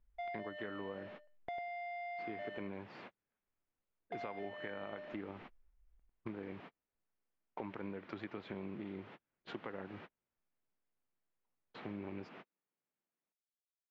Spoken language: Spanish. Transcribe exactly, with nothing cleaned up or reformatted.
en cualquier lugar, si es que tenés esa búsqueda activa de comprender tu situación y superarla.